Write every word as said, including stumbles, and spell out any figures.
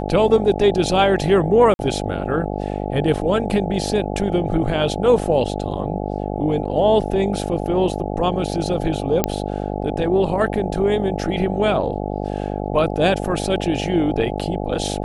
Tell them that they desire to hear more of this matter, and if one can be sent to them who has no false tongue, who in all things fulfills the promises of his lips, that they will hearken to him and treat him well. But that for such as you they keep a